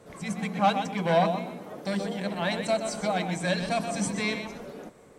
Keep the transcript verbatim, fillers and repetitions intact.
Sie ist bekannt geworden durch ihren Einsatz für ein Gesellschaftssystem,